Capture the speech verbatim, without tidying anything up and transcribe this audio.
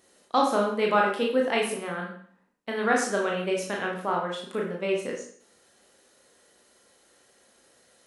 Also, they bought a cake with icing on, and the rest of the money they spent on flowers to put in the vases.